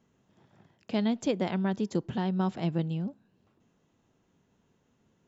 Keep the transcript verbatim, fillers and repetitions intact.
can I take the M R T to Plymouth Avenue